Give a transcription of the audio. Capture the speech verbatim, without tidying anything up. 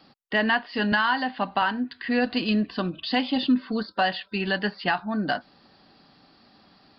Der nationale Verband kürte ihn zum tschechischen Fußballspieler des Jahrhunderts.